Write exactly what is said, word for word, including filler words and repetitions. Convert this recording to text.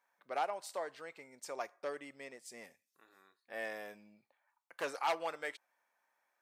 but I don't start drinking until like thirty minutes in. Mm-hmm. And because I want to make